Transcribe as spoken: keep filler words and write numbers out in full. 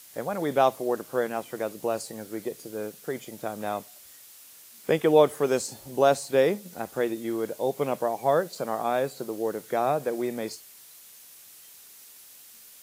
And why don't we bow for a word of prayer and ask for God's blessing as we get to the preaching time now. Thank you, Lord, for this blessed day. I pray that you would open up our hearts and our eyes to the Word of God, that we may